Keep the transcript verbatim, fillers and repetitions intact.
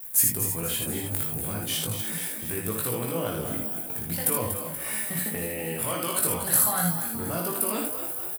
צידו כל השנים, כמובן אשתו, ודוקטור מנוע, ביתו. נכון, דוקטור? נכון. ומה הדוקטורט?